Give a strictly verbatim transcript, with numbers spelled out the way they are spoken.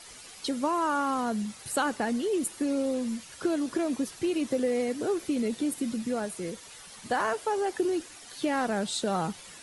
ceva satanist, că lucrăm cu spiritele, în fine, chestii dubioase. Dar faza că nu e chiar așa.